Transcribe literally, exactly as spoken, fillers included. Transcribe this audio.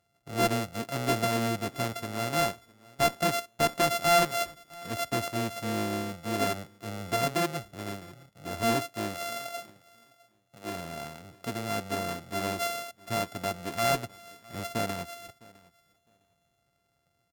wouldn't undervalue the person right now. That takes, that takes odds, especially if you do an embedded, where the host is uh, putting out the, the right part about the ad instead of